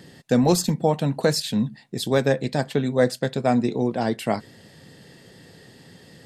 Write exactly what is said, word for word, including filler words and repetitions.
The most important question is whether it actually works better than the old eye tracker.